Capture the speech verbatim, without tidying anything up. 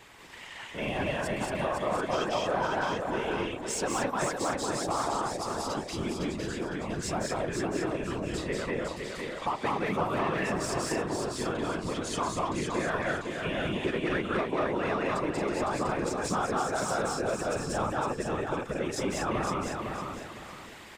And it's kind of a large shell with a semi-complex size T P U inside of it, really tail, popping them up and doing just something there, and you get a great, great, great layout tail design. It's not exactly, but it's not, it's not, it's not, it's not,